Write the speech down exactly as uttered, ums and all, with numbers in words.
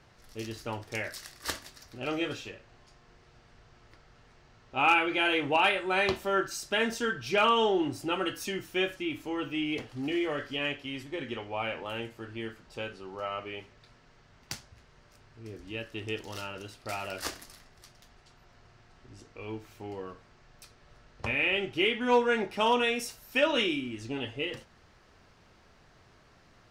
They just don't care. They don't give a shit. All right, we got a Wyatt Langford, Spencer Jones, number to two fifty for the New York Yankees. We got to get a Wyatt Langford here for Ted Zarabi. We have yet to hit one out of this product. It's oh four. And Gabriel Rincones, Phillies, going to hit